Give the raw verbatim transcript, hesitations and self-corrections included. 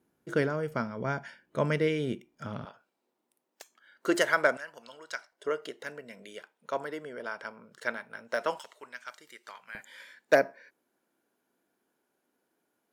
ที่เคยเล่าให้ฟังว่าก็ไม่ได้เอ่อคือจะทำแบบนั้นผมต้องรู้จักธุรกิจท่านเป็นอย่างดีอ่ะก็ไม่ได้มีเวลาทำขนาดนั้นแต่ต้องขอบคุณนะครับที่ติดต่อมาแต่